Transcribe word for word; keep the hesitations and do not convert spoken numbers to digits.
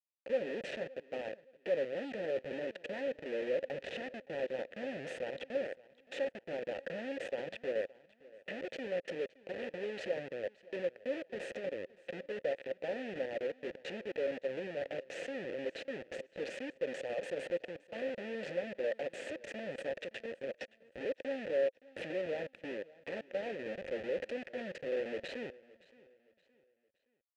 Please subscribe to the Window Promote Calculator at shopify.com slash work. Shopify.com slash work. How would you like to live five years longer in a clinical study coupled that the bone marrow with Jupiter and Luna at C in the cheeks perceive themselves as living five years longer at six months after treatment? Live longer, feel like you, add volume for lift and contour in the cheek.